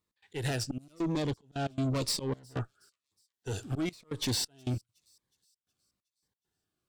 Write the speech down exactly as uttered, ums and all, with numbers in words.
It has no medical value whatsoever. The research is saying